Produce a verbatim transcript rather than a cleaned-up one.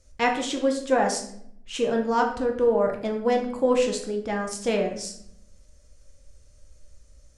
After she was dressed, she unlocked her door and went cautiously downstairs.